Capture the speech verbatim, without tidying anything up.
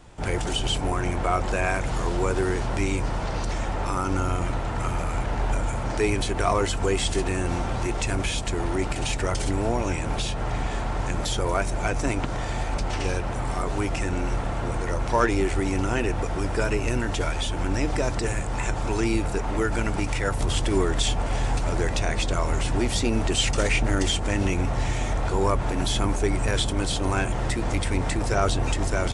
Papers this morning about that, or whether it be on uh, uh, billions of dollars wasted in the attempts to reconstruct New Orleans. And so I, th I think that uh, we can, that our party is reunited, but we've got to energize them, and they've got to have, believe that we're going to be careful stewards of their tax dollars. We've seen discretionary spending go up in some fig estimates in the last two, between two thousand and two thousand